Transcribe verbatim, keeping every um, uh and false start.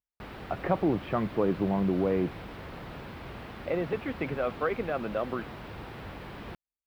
a couple of chunk plays along the way. And it's interesting because I was breaking down the numbers